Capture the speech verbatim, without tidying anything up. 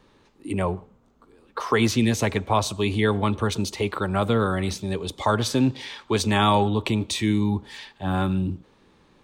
you know, craziness I could possibly hear one person's take or another, or anything that was partisan, was now looking to um,